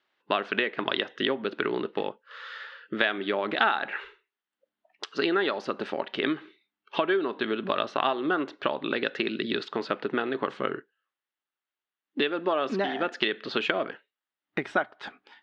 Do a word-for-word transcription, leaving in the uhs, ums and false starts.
Varför det kan vara jättejobbigt beroende på vem jag är. Så innan jag sätter fart, Kim, har du något du vill bara så allmänt prata, lägga till i just konceptet människor? För det är väl bara att skriva Nej. ett skript och så kör vi. Exakt.